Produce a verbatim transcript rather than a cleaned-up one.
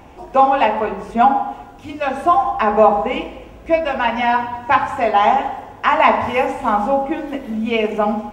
dont la pollution, qui ne sont abordées que de manière parcellaire, à la pièce, sans aucune liaison